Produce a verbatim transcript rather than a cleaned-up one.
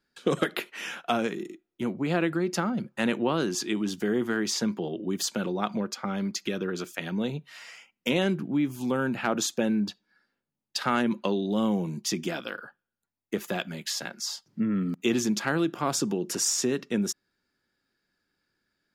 took, uh, you know, we had a great time. And it was, it was very, very simple. We've spent a lot more time together as a family, and we've learned how to spend time alone together, if that makes sense. Mm. It is entirely possible to sit in the